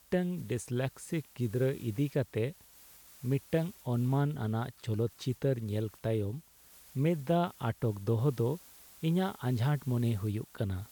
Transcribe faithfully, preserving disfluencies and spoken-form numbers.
ᱢᱤᱫᱴᱟᱝ ᱰᱤᱥᱞᱮᱠᱥᱤᱠ ᱜᱤᱫᱽᱨᱟᱹ ᱤᱫᱤ ᱠᱟᱛᱮ ᱢᱤᱫᱴᱟᱝ ᱚᱱᱢᱟᱱ ᱟᱱᱟᱜ ᱪᱚᱞᱚᱛ ᱪᱤᱛᱟᱹᱨ ᱧᱮᱞ ᱛᱟᱭᱚᱢ ᱢᱮᱫ ᱫᱟᱜ ᱟᱴᱚᱠ ᱫᱚᱦᱚ ᱫᱚ ᱤᱧᱟᱹᱜ ᱟᱸᱡᱷᱟᱴ ᱢᱚᱱᱮ ᱦᱩᱭᱩᱜ ᱠᱟᱱᱟ ᱾